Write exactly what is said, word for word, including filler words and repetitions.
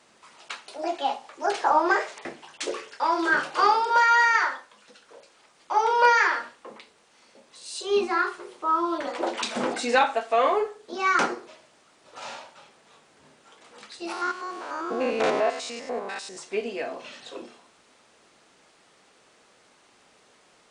Look at, look, Oma. Oma, Oma. Oma. She's off the phone. She's off the phone? Yeah. She's off the phone. Yeah, she's gonna watch this video.